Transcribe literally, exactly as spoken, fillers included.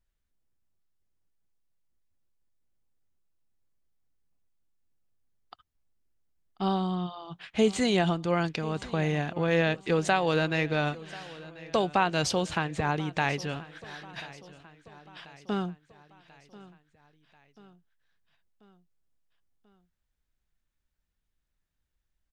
哦，黑镜也很多人给我推耶，我也有在我的那个豆瓣的收藏夹里待着。嗯